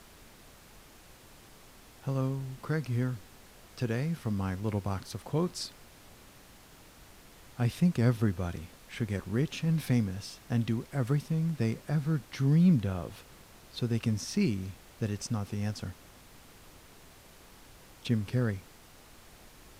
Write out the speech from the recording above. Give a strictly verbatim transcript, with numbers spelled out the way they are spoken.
Hello, Craig here. Today, from my little box of quotes, I think everybody should get rich and famous and do everything they ever dreamed of so they can see that it's not the answer. Jim Carrey.